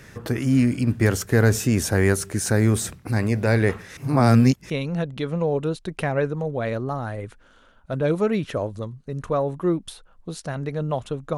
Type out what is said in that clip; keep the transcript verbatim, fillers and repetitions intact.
И имперская Россия, и Советский Союз, они дали маны. King had given orders to carry them away alive, and over each of them, in twelve groups, was standing a knot of guards.